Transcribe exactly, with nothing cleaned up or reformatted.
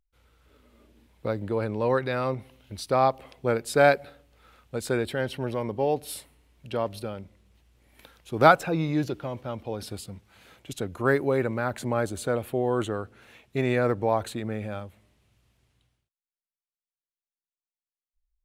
But I can go ahead and lower it down and stop, let it set. Let's say the transformer's on the bolts, job's done. So that's how you use a compound pulley system. Just a great way to maximize a set of fours or any other blocks that you may have.